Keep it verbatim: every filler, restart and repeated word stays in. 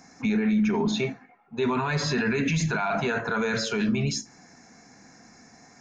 I religiosi devono essere registrati attraverso il ministero